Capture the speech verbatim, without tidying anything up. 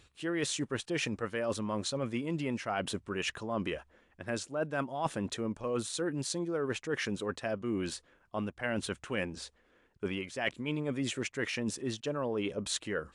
Curious superstition prevails among some of the Indian tribes of British Columbia, and has led them often to impose certain singular restrictions or taboos on the parents of twins, though the exact meaning of these restrictions is generally obscure.